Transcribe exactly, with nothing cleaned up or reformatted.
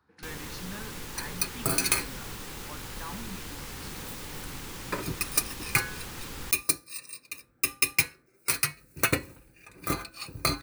traditional anti-cleaner or town